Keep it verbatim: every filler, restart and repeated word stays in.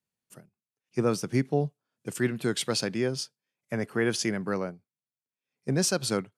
He loves the people, the freedom to express ideas, and the creative scene in Berlin. In this episode,